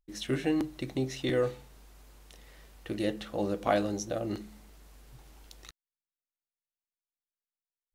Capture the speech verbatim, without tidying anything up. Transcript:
extrusion techniques here to get all the pylons done.